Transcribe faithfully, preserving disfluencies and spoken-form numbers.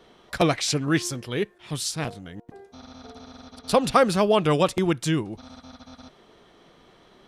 collection recently. How saddening. Sometimes I wonder what he would do.